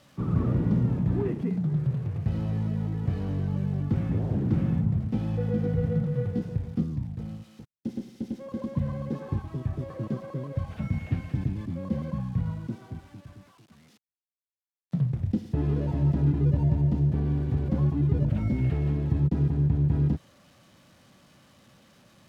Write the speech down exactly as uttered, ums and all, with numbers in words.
Wicked.